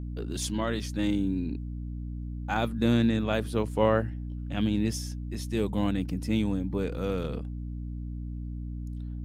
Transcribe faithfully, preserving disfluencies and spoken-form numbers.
the smartest thing I've done in life so far. I mean, it's it's still growing and continuing, but uh,